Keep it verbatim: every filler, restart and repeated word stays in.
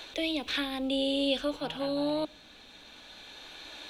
ตัวเองอย่าพานดีเขาขอโทษ